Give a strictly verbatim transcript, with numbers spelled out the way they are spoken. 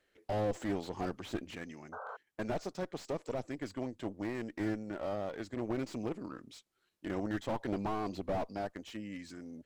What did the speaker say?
all feels one hundred percent genuine. And that's the type of stuff that I think is going to win in uh, is going to win in some living rooms. You know, when you're talking to moms about mac and cheese and